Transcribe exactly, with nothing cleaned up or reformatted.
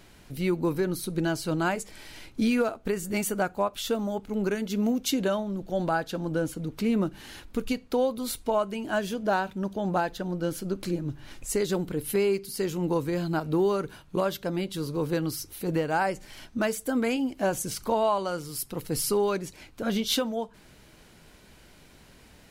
viu governos subnacionais, e a presidência da COP chamou para um grande mutirão no combate à mudança do clima, porque todos podem ajudar no combate à mudança do clima. Seja um prefeito, seja um governador, logicamente os governos federais, mas também as escolas, os professores. Então a gente chamou